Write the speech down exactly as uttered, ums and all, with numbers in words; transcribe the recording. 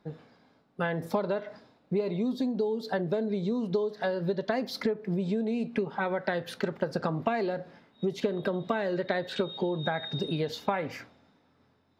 and further we are using those, and when we use those uh, with the TypeScript, we you need to have a TypeScript as a compiler which can compile the TypeScript code back to the E S five.